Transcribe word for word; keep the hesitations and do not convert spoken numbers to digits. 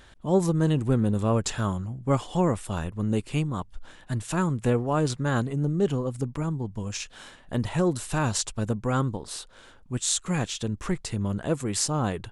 All the men and women of our town were horrified when they came up and found their wise man in the middle of the bramble bush, and held fast by the brambles, which scratched and pricked him on every side.